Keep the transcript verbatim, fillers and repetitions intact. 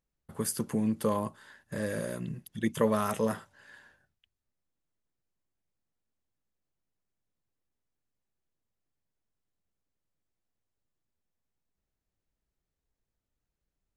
a questo punto ehm, ritrovarla.